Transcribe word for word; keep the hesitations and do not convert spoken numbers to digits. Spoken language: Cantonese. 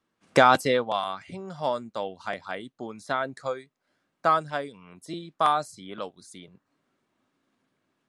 家姐話興漢道係喺半山區，但係唔知巴士路線